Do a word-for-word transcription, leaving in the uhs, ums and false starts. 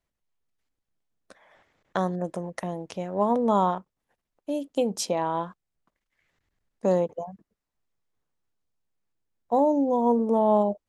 Anladım kanki. Valla ilginç ya. Böyle. Allah Allah.